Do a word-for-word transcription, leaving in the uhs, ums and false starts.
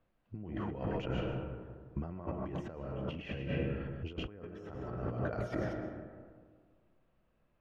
Mój chłopcze, mama obiecała mi dzisiaj, że pojadę sama na wakacje.